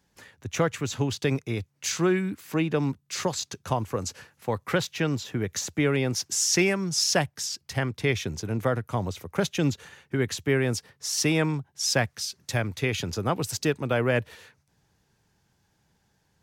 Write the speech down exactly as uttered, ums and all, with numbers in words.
The church was hosting a True Freedom Trust conference for Christians who experience same-sex temptations, in inverted commas, for Christians who experience same-sex temptations. And that was the statement I read